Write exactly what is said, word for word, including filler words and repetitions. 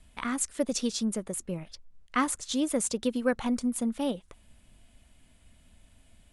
Ask for the teachings of the Spirit. Ask Jesus to give you repentance and faith.